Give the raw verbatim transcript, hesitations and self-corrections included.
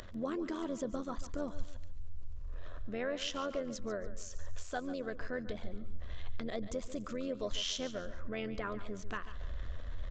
One God is above us both. Vereshchagin's words suddenly recurred to him, and a disagreeable shiver ran down his back.